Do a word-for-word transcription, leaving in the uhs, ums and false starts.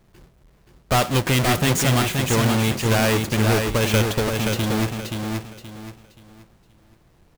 But look, Andrew, thanks so much for joining me today. It's been a real pleasure talking to you.